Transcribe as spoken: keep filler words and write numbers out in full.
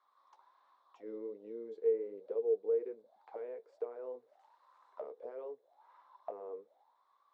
to use a double-bladed kayak style uh, paddle. Um,